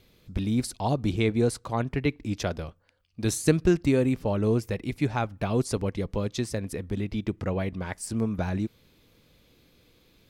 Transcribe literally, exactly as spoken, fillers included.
beliefs or behaviors contradict each other. The simple theory follows that if you have doubts about your purchase and its ability to provide maximum value,